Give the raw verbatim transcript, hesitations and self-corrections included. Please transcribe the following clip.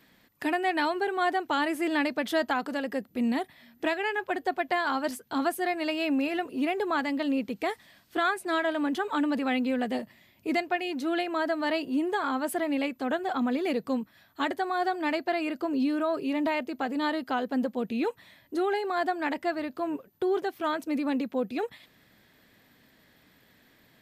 கடந்த நவம்பர் மாதம் பாரிஸில் நடைபெற்ற தாக்குதலுக்கு பின்னர் பிரகடனப்படுத்தப்பட்ட அவசர நிலையை மேலும் இரண்டு மாதங்கள் நீட்டிக்க பிரான்ஸ் நாடாளுமன்றம் அனுமதி வழங்கியுள்ளது. இதன்படி ஜூலை மாதம் வரை இந்த அவசர நிலை தொடர்ந்து அமலில் இருக்கும். அடுத்த மாதம் நடைபெற இருக்கும் யூரோ இரண்டாயிரத்தி பதினாறு கால்பந்து போட்டியும் ஜூலை மாதம் நடக்கவிருக்கும் டூர் த பிரான்ஸ் மிதிவண்டி போட்டியும்